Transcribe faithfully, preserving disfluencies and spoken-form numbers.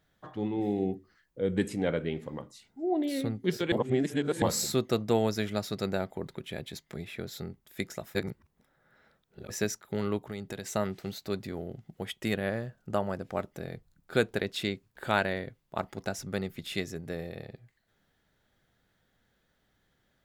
nu deținerea de informații. Unii sunt o sută douăzeci la sută de acord cu ceea ce spui și eu sunt fix la fel. Găsesc un lucru interesant, un studiu, o știre, dau mai departe către cei care ar putea să beneficieze de